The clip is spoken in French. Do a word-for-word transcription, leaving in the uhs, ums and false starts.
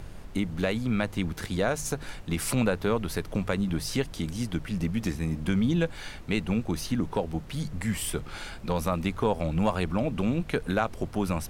et Blahi Mateutrias, les fondateurs de cette compagnie de cirque qui existe depuis le début des années deux mille, mais donc aussi le Corbeau Pie Gus. Dans un décor en noir et blanc, donc, là propose un spectacle